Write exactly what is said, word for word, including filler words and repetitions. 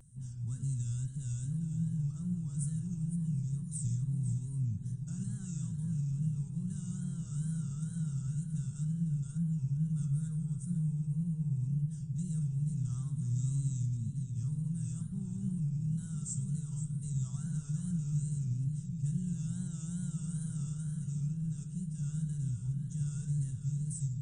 وإذا كالوهم أو وزنوهم يخسرون ألا يظن أولئك أنهم مبعوثون ليوم عظيم يوم يقوم الناس لرب العالمين كلا